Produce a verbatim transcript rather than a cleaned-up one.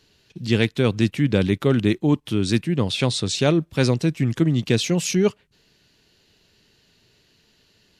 directeur d'études à l'École des hautes études en sciences sociales, présentait une communication sur